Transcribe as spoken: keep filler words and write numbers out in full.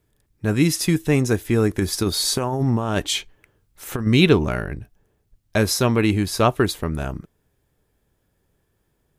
Now, these two things, I feel like there's still so much for me to learn as somebody who suffers from them.